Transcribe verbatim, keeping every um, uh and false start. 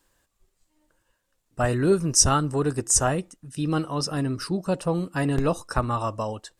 Bei Löwenzahn wurde gezeigt, wie man aus einem Schuhkarton eine Lochkamera baut.